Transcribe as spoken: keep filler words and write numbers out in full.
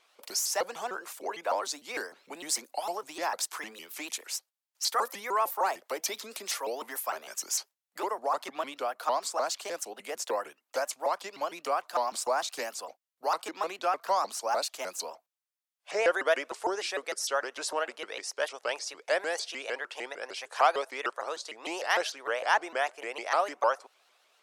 up to seven hundred forty dollars a year when using all of the app's premium features. Start the year off right by taking control of your finances. Go to rocketmoney.com slash cancel to get started. That's rocketmoney.com slash cancel. rocketmoney.com slash cancel. Hey everybody, before the show gets started, just wanted to give a special thanks to M S G Entertainment and the Chicago Theater for hosting me, Ashley Ray, Abby McEnany, Allie Barth,